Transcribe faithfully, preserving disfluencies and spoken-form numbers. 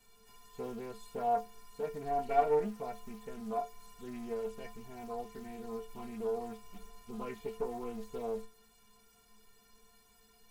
So this uh, second-hand battery cost me ten bucks. The uh, second-hand alternator was twenty dollars. The bicycle was uh,